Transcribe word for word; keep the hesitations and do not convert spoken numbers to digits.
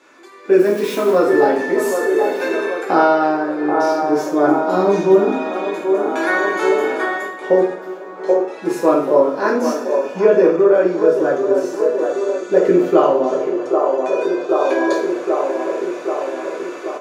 Presentation was like this, and this one Ambon, hope, this one for, and here the embroidery was like this, like in flower.